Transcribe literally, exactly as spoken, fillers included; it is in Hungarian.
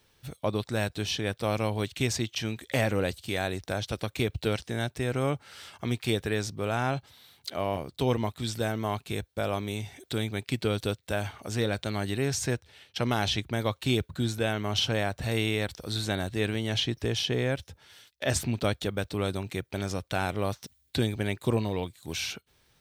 adott lehetőséget arra, hogy készítsünk erről egy kiállítást, tehát a kép történetéről, ami két részből áll. A torma küzdelme a képpel, ami tulajdonképpen kitöltötte az élete nagy részét, és a másik meg a kép küzdelme a saját helyéért, az üzenet érvényesítéséért. Ezt mutatja be tulajdonképpen ez a tárlat, tulajdonképpen egy kronológikus